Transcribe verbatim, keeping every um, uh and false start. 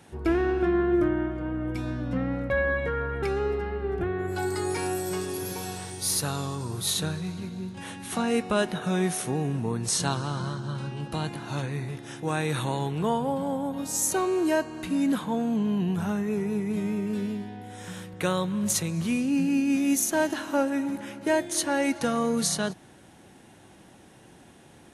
愁水揮不去，苦悶散不去，為何我心一片空虛？感情已失去，一切都失。